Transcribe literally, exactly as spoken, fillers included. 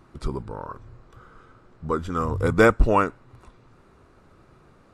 to LeBron. But, you know, at that point,